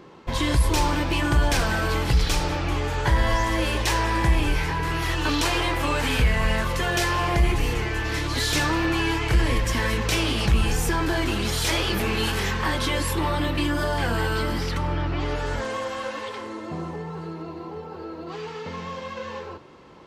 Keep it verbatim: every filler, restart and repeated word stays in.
Just wanna be loved. I, I, I'm waiting for the afterlife. Just show me a good time, baby. Somebody save me. I just wanna be loved.